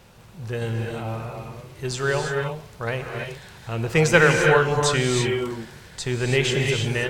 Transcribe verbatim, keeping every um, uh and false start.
than uh, Israel, right? Um, the things that are important to to the nations of men